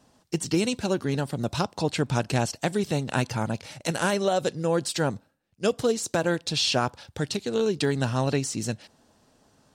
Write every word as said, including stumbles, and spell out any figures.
It's Danny Pellegrino from the pop culture podcast Everything Iconic, and I love Nordstrom. No place better to shop, particularly during the holiday season.